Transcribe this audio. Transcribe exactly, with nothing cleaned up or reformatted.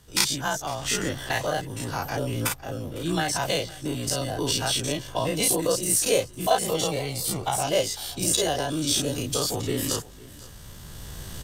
if she has uh, children like other people do have, I don't really know, I don't know. You might have heard, maybe you tell me, oh, she has children, or maybe this August is scared. If that information is true, as alleged, you say that they are doing the children thing just for building up.